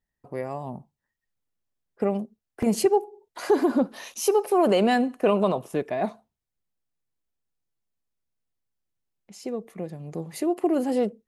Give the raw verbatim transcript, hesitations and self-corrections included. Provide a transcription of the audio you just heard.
고요. 그럼 그냥 십오 십오 프로 내면 그런 건 없을까요? 십오 프로 정도? 십오 프로도 사실